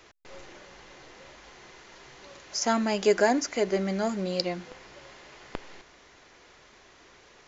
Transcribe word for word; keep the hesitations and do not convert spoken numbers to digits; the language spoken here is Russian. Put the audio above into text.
самое гигантское домино в мире